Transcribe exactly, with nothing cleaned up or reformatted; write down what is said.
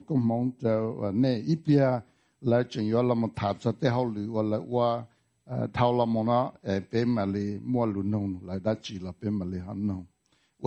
ก็มองจะเนี่ยอีเปียแล้วจึงยอเรามาถามจะได้เขาหรือว่าแล้วว่าเท่าเรามองนะเอเป็นมาเลยมัวลุนงแล้วได้จีเราเป็นมาเลยฮันนง